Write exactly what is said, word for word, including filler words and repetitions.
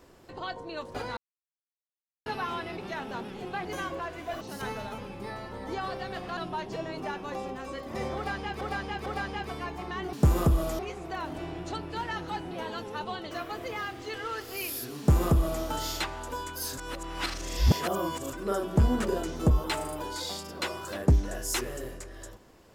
פרץ מיאفتادم به بهانه میکردم ولی من قدری بالشو ندارم یه آدم قدم باید جلو این در وایسی نزدی اون آدم اون آدم اون آدم قدری من نیستم چون تو نخواستی الان توانشم واسه یه همچین روزی شاید من موندم باش تا آخرین لحظه